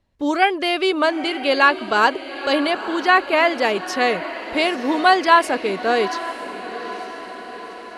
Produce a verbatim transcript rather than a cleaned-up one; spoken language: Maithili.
पूरणदेवी मन्दिर गेलाक बाद पहिने पूजा कयल जाइत छै फेर घुमल जा सकैत अछि।